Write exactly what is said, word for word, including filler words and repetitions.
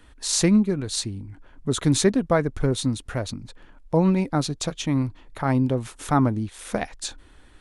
singular scene was considered by the persons present only as a touching kind of family fete.